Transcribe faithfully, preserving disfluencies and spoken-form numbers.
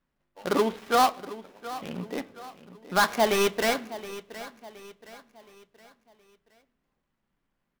russo, russo, senti, vacca lepre,